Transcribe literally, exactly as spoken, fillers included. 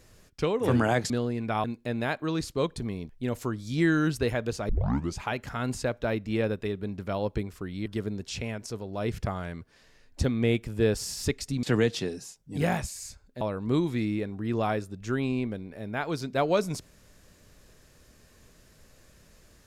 Totally. From rags, million dollars. And, and that really spoke to me. You know, for years, they had this idea, this high concept idea that they had been developing for years, given the chance of a lifetime to make this sixty to riches. Yes. Dollar movie and realize the dream. And, and that wasn't, that wasn't